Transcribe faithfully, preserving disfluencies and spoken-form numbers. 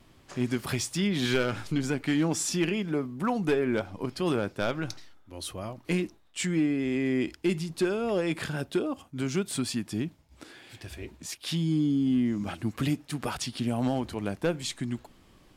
Et de prestige, nous accueillons Cyril Blondel autour de la table. Bonsoir. Et tu es éditeur et créateur de jeux de société. Tout à fait. Ce qui bah, nous plaît tout particulièrement autour de la table, puisque nous